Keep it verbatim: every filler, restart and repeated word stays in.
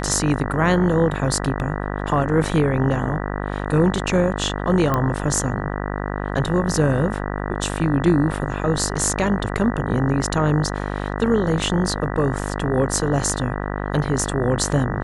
to see the grand old housekeeper, harder of hearing now, going to church on the arm of her son, and to observe, which few do, for the house is scant of company in these times, the relations of both towards Sir Leicester and his towards them.